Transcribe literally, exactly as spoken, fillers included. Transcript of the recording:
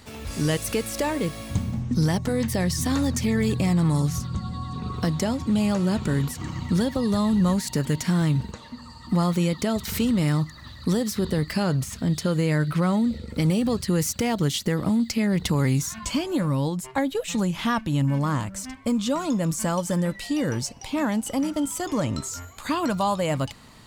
Let's get started. Leopards are solitary animals. Adult male leopards live alone most of the time, while the adult female lives with their cubs until they are grown and able to establish their own territories. Ten-year-olds are usually happy and relaxed, enjoying themselves and their peers, parents, and even siblings, proud of all they have accomplished.